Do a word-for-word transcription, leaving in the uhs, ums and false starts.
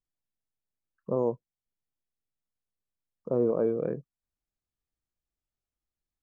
اه. ايوه ايوه ايوه.